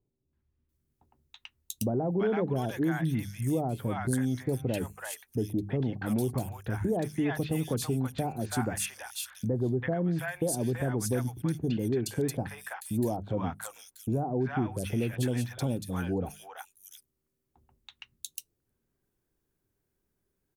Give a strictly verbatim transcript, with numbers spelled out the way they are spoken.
Balaguro daga A B zuwa kantin Shoprite da ke Kano a mota tafiya ce kwatankwacin sa'a shida. Daga bisani sai a bi ta babban titin da zai kai ka zuwa Kano. Za a wuce shataletalen Kwanar Ɗangora.